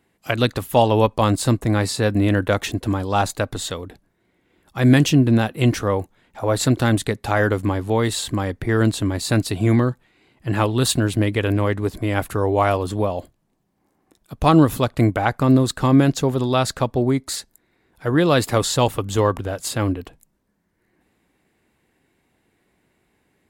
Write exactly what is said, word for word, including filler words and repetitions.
I'd like to follow up on something I said in the introduction to my last episode. I mentioned in that intro how I sometimes get tired of my voice, my appearance, and my sense of humor, and how listeners may get annoyed with me after a while as well. Upon reflecting back on those comments over the last couple weeks, I realized how self-absorbed that sounded.